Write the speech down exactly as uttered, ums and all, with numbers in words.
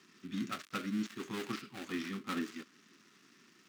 Vit à Travins-sur-Orge en région parisienne.